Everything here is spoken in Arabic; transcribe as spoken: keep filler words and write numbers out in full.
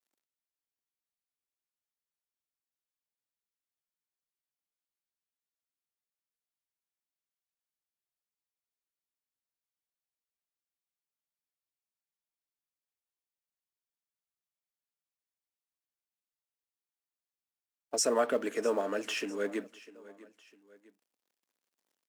حصل معاك قبل كده وما عملتش الواجب؟